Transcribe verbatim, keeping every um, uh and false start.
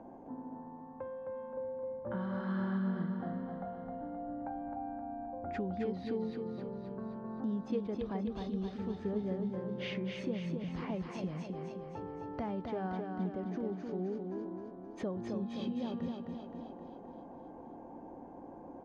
阿门。主耶稣，你借着团体负责人实现你的派遣，带着你的祝福走进需要的人。